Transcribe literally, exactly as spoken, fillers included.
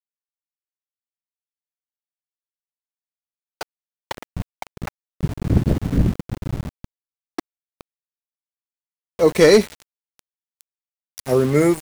Okay. I remove